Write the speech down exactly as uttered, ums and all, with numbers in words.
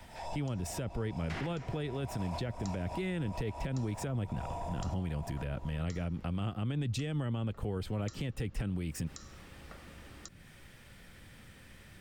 He wanted to separate my blood platelets and inject them back in and take ten weeks. I'm like, no, no, homie, don't do that, man. I got, I'm, I'm in the gym or I'm on the course when I can't take ten weeks and